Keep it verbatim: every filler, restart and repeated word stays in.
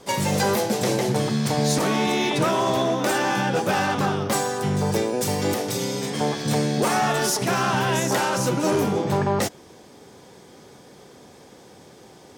Sweet home Alabama, where the skies are so blue.